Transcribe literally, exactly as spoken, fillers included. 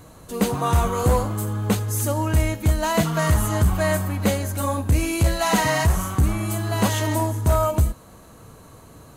tomorrow. So live your life as if every day's gonna be your last.